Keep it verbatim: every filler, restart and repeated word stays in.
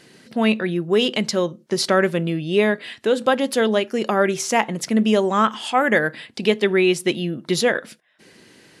point or you wait until the start of a new year, those budgets are likely already set and it's going to be a lot harder to get the raise that you deserve.